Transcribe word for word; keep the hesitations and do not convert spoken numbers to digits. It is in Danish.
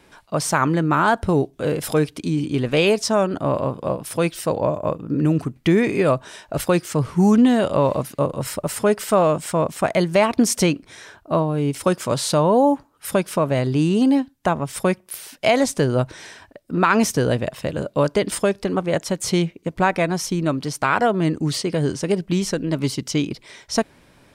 at samle meget på øh, frygt i elevatoren, og, og, og frygt for, at og nogen kunne dø, og, og frygt for hunde, og, og, og, og frygt for, for, for alverdens ting, og øh, frygt for at sove, frygt for at være alene. Der var frygt alle steder. Mange steder i hvert fald. Og den frygt, den var ved at tage til. Jeg plejer gerne at sige, når det starter med en usikkerhed, så kan det blive sådan en nervøsitet. Så